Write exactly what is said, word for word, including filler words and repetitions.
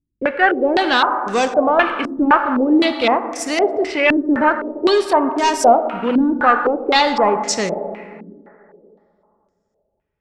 एकर गणना वर्तमान स्टॉक मूल्य के श्रेष्ठ शेयर सभक कुल संख्या सँ गुणा क क कएल जाइत छै।